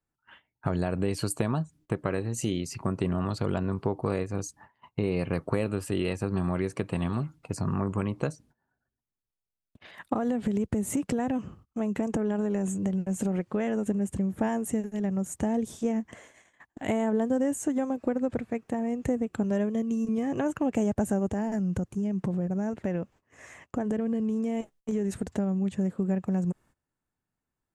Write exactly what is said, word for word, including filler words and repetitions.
hablar de esos temas. ¿Te parece si, si continuamos hablando un poco de esos eh, recuerdos y de esas memorias que tenemos, que son muy bonitas? Hola Felipe, sí, claro. Me encanta hablar de las, de nuestros recuerdos, de nuestra infancia, de la nostalgia. Eh, hablando de eso, yo me acuerdo perfectamente de cuando era una niña. No es como que haya pasado tanto tiempo, ¿verdad? Pero cuando era una niña yo disfrutaba mucho de jugar con las